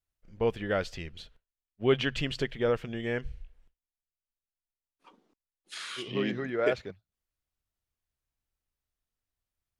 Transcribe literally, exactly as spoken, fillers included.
both of your guys' teams. Would your team stick together for the new game? Who, who, who are you asking?